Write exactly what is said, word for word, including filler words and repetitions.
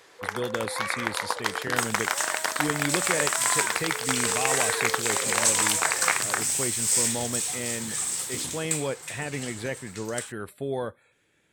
as Bill does since he is the state chairman. But when you look at it, t- take the V A W A situation out of the uh, equation for a moment and explain what having an executive director for